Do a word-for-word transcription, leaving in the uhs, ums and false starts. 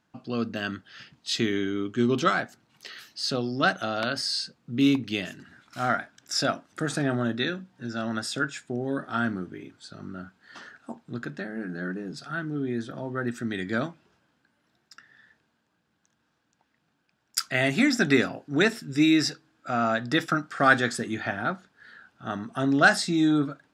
upload them to Google Drive. So let us begin. All right, so first thing I want to do is I want to search for iMovie. So I'm going to, oh, look at there, there it is. iMovie is all ready for me to go. And here's the deal. With these uh, different projects that you have, um, unless you've